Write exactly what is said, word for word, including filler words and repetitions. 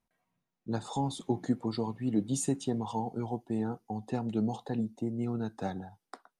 La France occupe aujourd'hui le dix-septième rang européen en termes de mortalité néonatale.